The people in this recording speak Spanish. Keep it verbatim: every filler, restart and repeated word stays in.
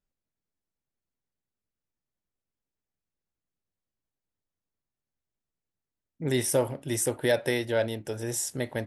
Listo, listo, cuídate, Giovanni. Entonces me cuentas.